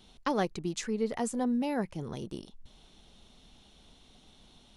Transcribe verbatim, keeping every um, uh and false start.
I like to be treated as an American lady.